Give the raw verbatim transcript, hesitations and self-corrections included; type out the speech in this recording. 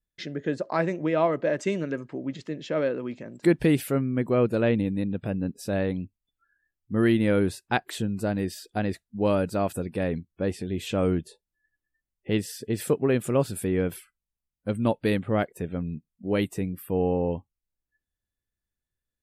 because I think we are a better team than Liverpool. We just didn't show it at the weekend. Good piece from Miguel Delaney in The Independent saying Mourinho's actions and his and his words after the game basically showed his his footballing philosophy of of not being proactive and waiting for